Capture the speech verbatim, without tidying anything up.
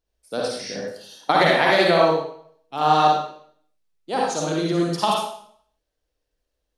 That's for sure. Okay, I gotta go. Uh, yeah, so I'm gonna be doing tough